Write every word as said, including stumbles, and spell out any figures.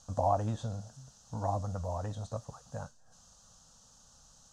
bodies and robbing the bodies and stuff like that.